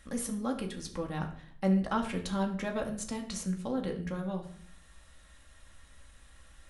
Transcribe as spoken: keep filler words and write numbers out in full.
Some luggage was brought out, and after a time Drebber and Stangerson followed it and drove off.